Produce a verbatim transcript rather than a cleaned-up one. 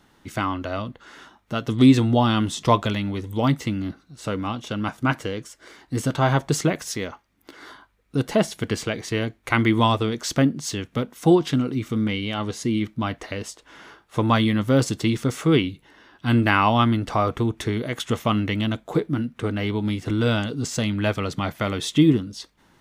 we found out that the reason why I'm struggling with writing so much and mathematics is that I have dyslexia. The test for dyslexia can be rather expensive, but fortunately for me, I received my test from my university for free, and now I'm entitled to extra funding and equipment to enable me to learn at the same level as my fellow students.